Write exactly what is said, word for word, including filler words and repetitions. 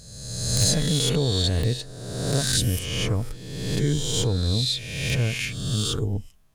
A second store was added, blacksmith shop, two sawmills, church and school.